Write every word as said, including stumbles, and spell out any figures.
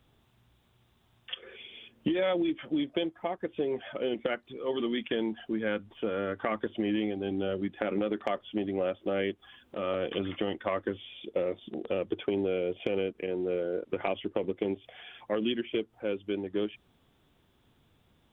Yeah, we've we've been caucusing. In fact, over the weekend we had a caucus meeting, and then uh, we'd had another caucus meeting last night uh, as a joint caucus uh, uh, between the Senate and the, the House Republicans. Our leadership has been negotiating